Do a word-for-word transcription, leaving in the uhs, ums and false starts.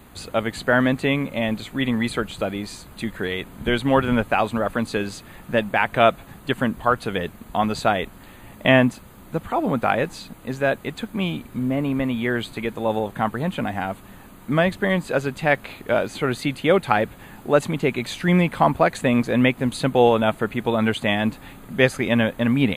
of experimenting and just reading research studies to create. There's more than a thousand references that back up different parts of it on the site. And the problem with diets is that it took me many, many years to get the level of comprehension I have. My experience as a tech uh, sort of C T O type lets me take extremely complex things and make them simple enough for people to understand, basically in a, in a meeting.